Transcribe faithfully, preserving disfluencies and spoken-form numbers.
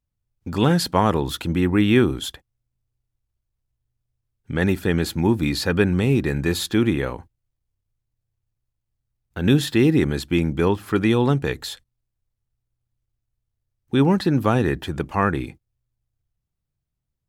Glass bottles can be reused. Many famous movies have been made in this studio. A new stadium is being built for the Olympics. We weren't invited to the party.